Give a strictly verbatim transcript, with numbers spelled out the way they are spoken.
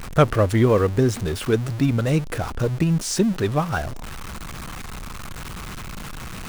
Her bravura business with the Demon Egg Cup had been simply vile.